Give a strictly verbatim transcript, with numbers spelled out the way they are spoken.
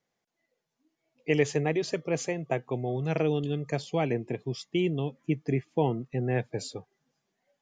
El escenario se presenta como una reunión casual entre Justino y Trifón en Éfeso.